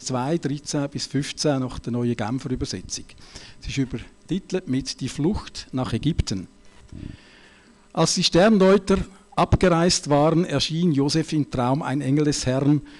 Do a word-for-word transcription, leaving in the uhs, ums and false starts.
zwei, dreizehn bis fünfzehn nach der neuen Genfer Übersetzung. Es ist übertitelt mit «Die Flucht nach Ägypten». Als die Sterndeuter abgereist waren, erschien Josef im Traum ein Engel des Herrn